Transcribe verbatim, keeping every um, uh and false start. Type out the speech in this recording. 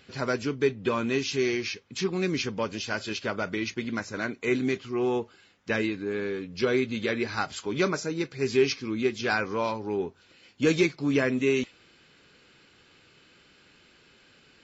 توجه به دانشش چگونه میشه بازنشستش کرد و بهش بگی مثلا علمت رو در جای دیگری حبس کن، یا مثلا یه پزشک رو، یه جراح رو، یا یک گوینده